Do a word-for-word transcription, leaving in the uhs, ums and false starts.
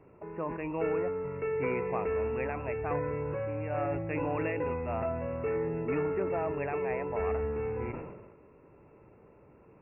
Cho cây ngô nhé, thì khoảng mười lăm ngày sau khi uh, cây ngô lên được uh, như hôm trước uh, mười lăm ngày em bỏ đó,